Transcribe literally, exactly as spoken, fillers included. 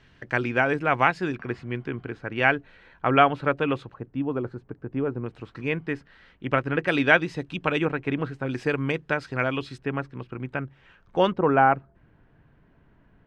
La calidad es la base del crecimiento empresarial. Hablábamos hace rato de los objetivos, de las expectativas de nuestros clientes, y para tener calidad, dice aquí, para ello requerimos establecer metas, generar los sistemas que nos permitan controlar,